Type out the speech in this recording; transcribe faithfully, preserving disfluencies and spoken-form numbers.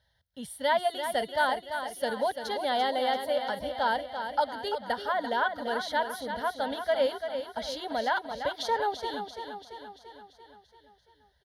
Israeli सरकार सर्वोच्च न्यायालयाचे अधिकार अगदी दहा लाख वर्षात सुद्धा कमी करेल अशी मला अपेक्षा नव्हती.